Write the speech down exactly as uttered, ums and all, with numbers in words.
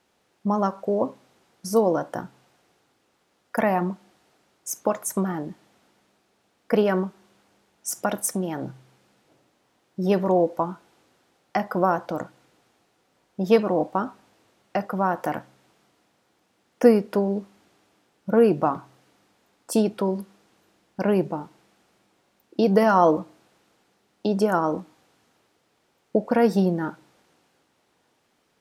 молоко, золото, крем, спортсмен, крем, спортсмен, Европа, екватор, Европа, екватор, титул, риба, титул, риба, ідеал, ідеал, Україна,